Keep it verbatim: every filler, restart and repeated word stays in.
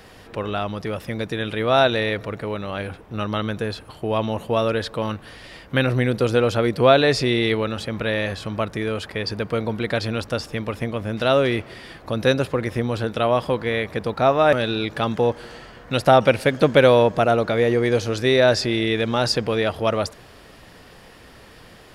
por la motivación que tiene el rival, eh, porque bueno, hay, normalmente jugamos jugadores con menos minutos de los habituales y bueno, siempre son partidos que se te pueden complicar si no estás cien por cien concentrado, y contentos porque hicimos el trabajo que, que tocaba. El campo no estaba perfecto, pero para lo que había llovido esos días y demás se podía jugar bastante.